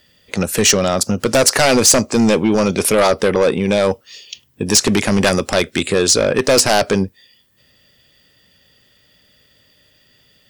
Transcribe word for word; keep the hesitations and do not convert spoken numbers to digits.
an official announcement, but that's kind of something that we wanted to throw out there to let you know that this could be coming down the pike, because uh, it does happen.